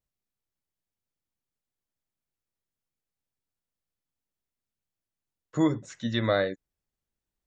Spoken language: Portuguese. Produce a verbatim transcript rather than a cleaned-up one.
Putz, que demais.